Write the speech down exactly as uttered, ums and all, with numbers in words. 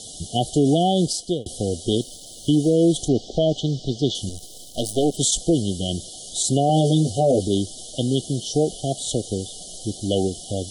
After lying still for a bit, he rose to a crouching position, as though to spring again, snarling horribly and making short half-circles with lowered head.